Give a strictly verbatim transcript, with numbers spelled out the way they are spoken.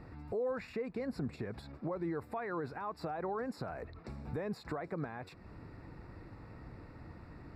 Or shake in some chips, whether your fire is outside or inside. Then strike a match